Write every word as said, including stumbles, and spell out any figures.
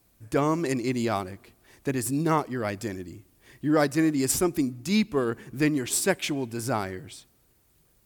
dumb and idiotic. That is not your identity. Your identity is something deeper than your sexual desires.